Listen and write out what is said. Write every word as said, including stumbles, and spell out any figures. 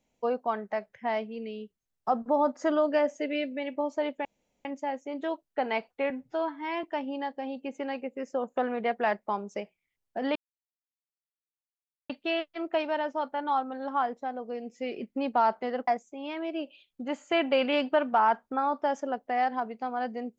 कोई कांटेक्ट है ही नहीं। अब बहुत से लोग ऐसे भी, मेरे बहुत सारे फ्रेंड्स ऐसे हैं जो कनेक्टेड तो हैं कहीं ना कहीं किसी ना किसी सोशल मीडिया प्लेटफॉर्म से, लेकिन कई बार ऐसा होता है नॉर्मल हालचाल हो गई उनसे, इतनी बात नहीं, इधर ऐसी है मेरी जिससे डेली एक बार बात ना हो तो ऐसा लगता है यार अभी तो हमारा दिन